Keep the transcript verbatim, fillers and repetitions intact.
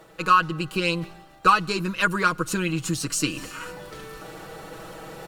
God to be king. God gave him every opportunity to succeed.